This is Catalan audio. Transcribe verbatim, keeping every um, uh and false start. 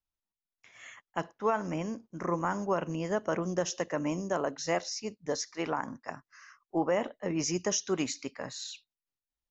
Actualment roman guarnida per un destacament de l'Exèrcit de Sri Lanka, obert a visites turístiques.